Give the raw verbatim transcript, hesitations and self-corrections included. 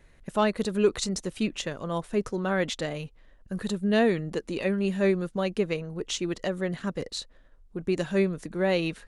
If I could have looked into the future on our fatal marriage day, and could have known that the only home of my giving which she would ever inhabit would be the home of the grave,